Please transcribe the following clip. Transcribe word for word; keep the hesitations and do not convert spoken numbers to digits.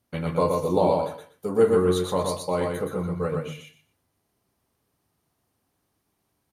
Above the lock, the river is crossed by Cookham Bridge.